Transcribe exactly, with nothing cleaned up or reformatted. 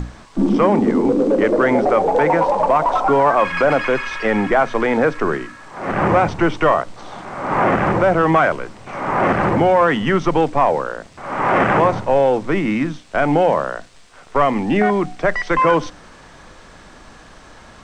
So new, it brings the biggest box score of benefits in gasoline history. Faster starts, better mileage, more usable power, plus all these and more from new Texaco.